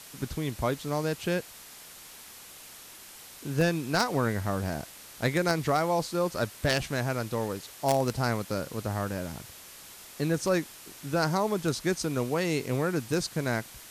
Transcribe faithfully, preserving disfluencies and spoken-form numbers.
between pipes and all that shit than not wearing a hard hat. I get on drywall stilts, I bash my head on doorways all the time with the with the hard hat on. And it's like the helmet just gets in the way, and we're at a disconnect